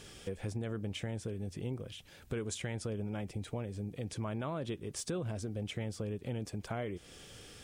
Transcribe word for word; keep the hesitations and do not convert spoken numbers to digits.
It has never been translated into English, but it was translated in the nineteen twenties. And, and to my knowledge, it, it still hasn't been translated in its entirety.